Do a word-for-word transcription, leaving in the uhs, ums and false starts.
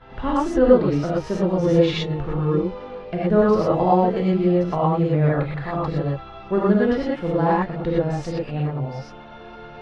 Possibilities of civilization in Peru, and those of all the Indians on the American continent, were limited for lack of domestic animals.